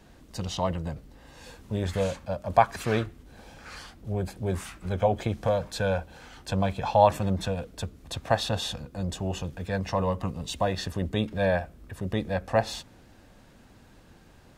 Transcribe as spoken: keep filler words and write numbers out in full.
to the side of them. We used a, a back three with with the goalkeeper to to make it hard for them to, to to press us, and to also again try to open up that space if we beat their if we beat their press.